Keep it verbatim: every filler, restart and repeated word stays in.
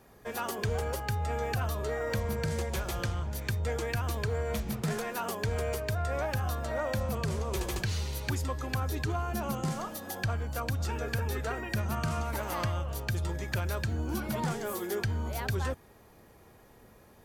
We smoke marijuana, and it's a witch in the land. We smoke the cannabis,